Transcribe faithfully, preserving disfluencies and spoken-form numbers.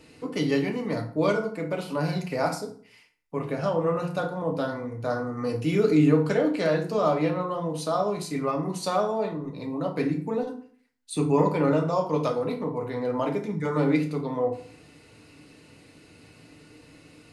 Porque ya yo ni me acuerdo qué personaje es el que hace, porque ajá, uno no está como tan, tan metido y yo creo que a él todavía no lo han usado y si lo han usado en, en una película, supongo que no le han dado protagonismo, porque en el marketing yo no he visto como